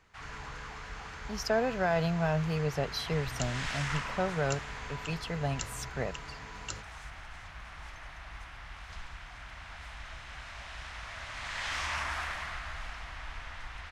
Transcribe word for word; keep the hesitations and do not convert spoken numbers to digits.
He started writing while he was at Shearson, and he co-wrote a feature-length script.